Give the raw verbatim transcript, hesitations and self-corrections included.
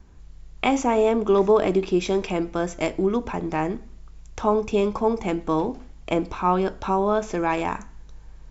S I M Global Education Campus at Ulu Pandan Tong Tien Kung Temple and Power Power Seraya